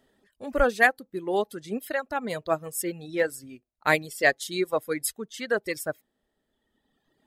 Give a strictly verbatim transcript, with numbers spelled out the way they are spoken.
Um projeto piloto de enfrentamento à hanseníase. A iniciativa foi discutida terça-feira